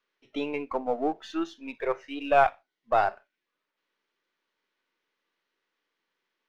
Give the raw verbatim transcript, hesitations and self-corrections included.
distinguen como Buxus microphylla var.